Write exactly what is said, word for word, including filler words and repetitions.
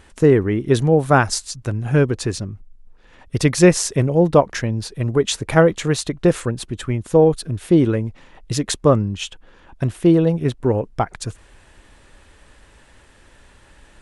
theory is more vast than Herbertism. It exists in all doctrines in which the characteristic difference between thought and feeling is expunged, and feeling is brought back to thought.